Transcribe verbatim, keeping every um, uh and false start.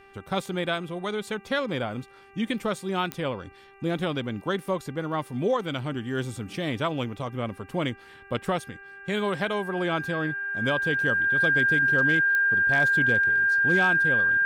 they're custom-made items or whether it's their tailor-made items, you can trust Leon Tailoring. Leon Tailoring, they've been great folks. They've been around for more than one hundred years and some change. I've only been talking about them for twenty, but trust me, head over to Leon Tailoring, and they'll take care of you, just like they've taken care of me for the past two decades. Leon Tailoring,